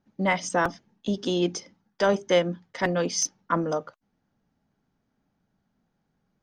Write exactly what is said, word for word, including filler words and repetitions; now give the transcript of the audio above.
Nesaf, i gyd, doedd dim cynnwys amlwg.